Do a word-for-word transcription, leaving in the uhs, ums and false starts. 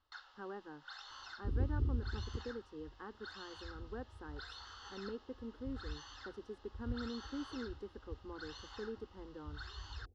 However, I've read up on the profitability of advertising on websites and make the conclusion that it is becoming an increasingly difficult model to fully depend on.